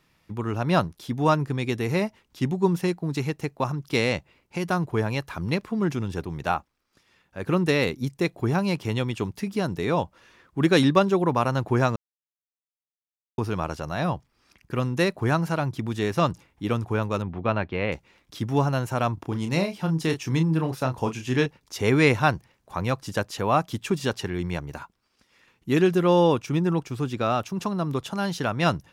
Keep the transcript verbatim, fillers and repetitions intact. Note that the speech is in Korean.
기부를 하면 기부한 금액에 대해 기부금 세액공제 혜택과 함께 해당 고향에 답례품을 주는 제도입니다. 그런데 이때 고향의 개념이 좀 특이한데요. 우리가 일반적으로 말하는 고향은 곳을 말하잖아요. 그런데 고향사랑 기부제에선 이런 고향과는 무관하게 기부하는 사람 본인의 현재 주민등록상 거주지를 제외한 광역지자체와 기초지자체를 의미합니다. 예를 들어 주민등록 주소지가 충청남도 천안시라면